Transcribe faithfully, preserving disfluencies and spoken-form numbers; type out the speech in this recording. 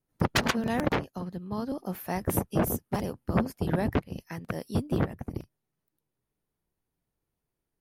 The popularity of the model affects its value both directly and indirectly.